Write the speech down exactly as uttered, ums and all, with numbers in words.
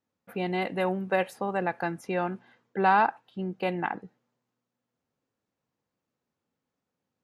Viene de un verso de la canción "Pla quinquenal".